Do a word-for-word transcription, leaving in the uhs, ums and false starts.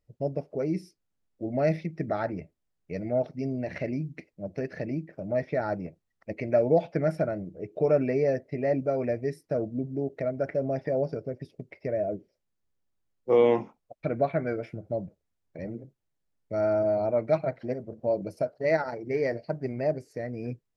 بتنضف كويس، والميه فيه بتبقى عاليه. يعني ما واخدين خليج، منطقه خليج، فالميه فيها عاليه. لكن لو رحت مثلا الكرة اللي هي تلال بقى ولافيستا وبلو بلو الكلام ده، تلاقي الميه فيها واسعه، تلاقي فيه صخور كتيره قوي. اه. بحر البحر ما بيبقاش متنضف، فاهمني؟ فارجح لك تلاقي برفان، بس هتلاقيها عائليه لحد ما، بس يعني ايه،